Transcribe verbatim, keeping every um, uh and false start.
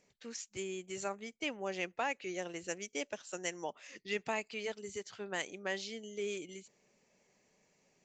tous des, des invités. Moi, j'aime pas accueillir les invités personnellement. J'aime pas accueillir les êtres humains. Imagine les, les...